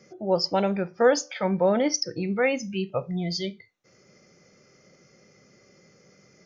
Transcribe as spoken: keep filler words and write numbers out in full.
was one of the first trombonists to embrace bebop music.